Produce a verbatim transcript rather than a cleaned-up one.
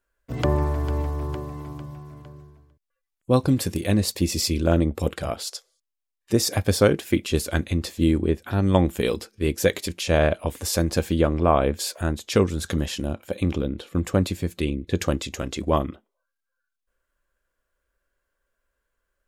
Welcome to the N S P C C Learning Podcast. This episode features an interview with Anne Longfield, the Executive Chair of the Centre for Young Lives and Children's Commissioner for England from twenty fifteen to twenty twenty-one.